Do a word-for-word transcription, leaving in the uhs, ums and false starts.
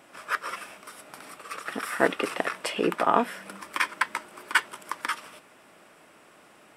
Kind of hard to get that tape off.